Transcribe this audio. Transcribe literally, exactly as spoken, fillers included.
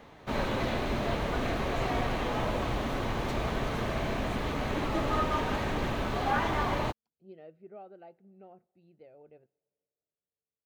You know, if you'd rather like not be there or whatever.